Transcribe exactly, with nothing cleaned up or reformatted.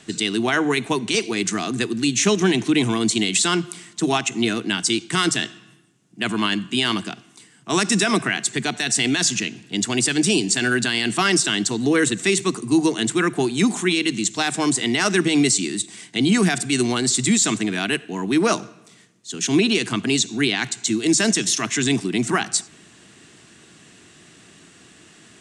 The Daily Wire were a, quote, gateway drug that would lead children, including her own teenage son, to watch neo-Nazi content. Never mind the yarmulke. Elected Democrats pick up that same messaging. In twenty seventeen, Senator Dianne Feinstein told lawyers at Facebook, Google, and Twitter, quote, you created these platforms and now they're being misused, and you have to be the ones to do something about it, or we will. Social media companies react to incentive structures, including threats.